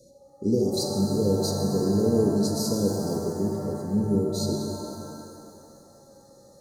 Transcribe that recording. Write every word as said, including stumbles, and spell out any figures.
lives and works on the Lower East Side neighborhood of New York City.